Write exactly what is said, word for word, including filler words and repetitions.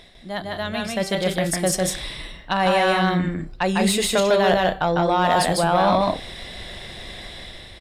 That, that, that makes, makes such a difference because I um I used, I used to struggle with that a lot as well.